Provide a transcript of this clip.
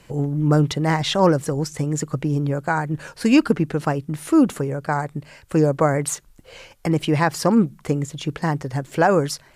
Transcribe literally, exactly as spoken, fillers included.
or mountain ash, all of those things that could be in your garden. So you could be providing food for your garden, for your birds. And if you have some things that you plant that have flowers,